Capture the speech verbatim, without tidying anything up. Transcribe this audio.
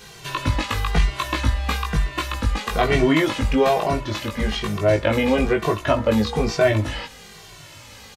I mean, we used to do our own distribution, right? I mean, when record companies consign